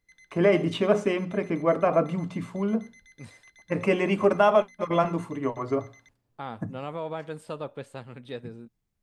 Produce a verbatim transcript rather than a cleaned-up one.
che lei diceva sempre che guardava Beautiful perché le ricordava l'Orlando Furioso. Ah, non avevo mai pensato a questa analogia.